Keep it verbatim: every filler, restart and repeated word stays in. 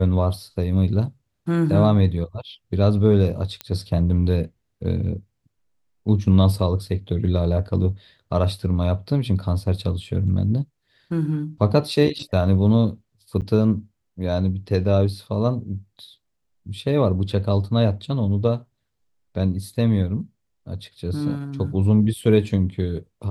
ön varsayımıyla Hı hı. devam ediyorlar. Biraz böyle açıkçası kendim de e, ucundan sağlık sektörüyle alakalı araştırma yaptığım için kanser çalışıyorum ben de. Hı hı. Fakat şey işte hani bunu fıtığın yani bir tedavisi falan bir şey var, bıçak altına yatacaksın, onu da ben istemiyorum açıkçası. Çok Hmm. uzun bir süre çünkü